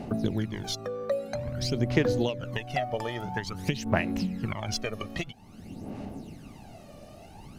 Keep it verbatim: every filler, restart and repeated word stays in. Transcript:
that we do. So the kids love it. They can't believe that there's a fish bank, you know, instead of a piggy.